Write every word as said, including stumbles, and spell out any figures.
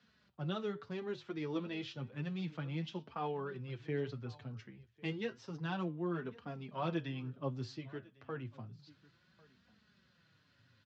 Another clamors for the elimination of enemy financial power in the affairs of this country, and yet says not a word upon the auditing of the secret party funds.